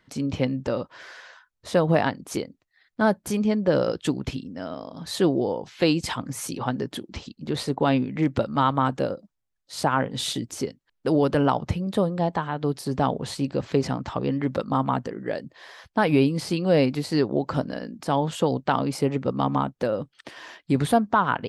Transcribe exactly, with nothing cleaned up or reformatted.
今天的社会案件。那今天的主题呢，是我非常喜欢的主题，就是关于日本妈妈的杀人事件。我的老听众应该大家都知道，我是一个非常讨厌日本妈妈的人。那原因是因为就是我可能遭受到一些日本妈妈的，也不算霸凌